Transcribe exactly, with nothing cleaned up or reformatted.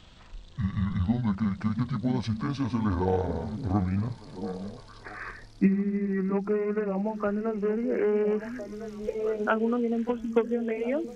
¿Y, y dónde, qué, qué, qué tipo de asistencia se les da, Romina? Y lo que le damos acá en el albergue es, algunos vienen por su propio medio,